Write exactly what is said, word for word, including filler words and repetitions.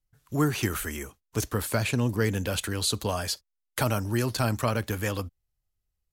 We're here for you with professional-grade industrial supplies. Count on real-time product availability.